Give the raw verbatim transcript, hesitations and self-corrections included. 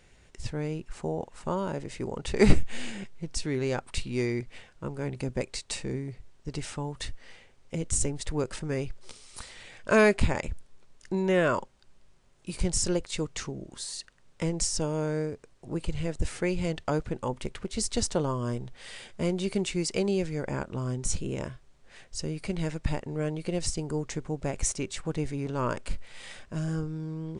three, four, five if you want to. It's really up to you. I'm going to go back to two, the default. It seems to work for me. Okay, now you can select your tools, and so we can have the freehand open object, which is just a line, and you can choose any of your outlines here. So you can have a pattern run, you can have single, triple, back stitch, whatever you like. Um,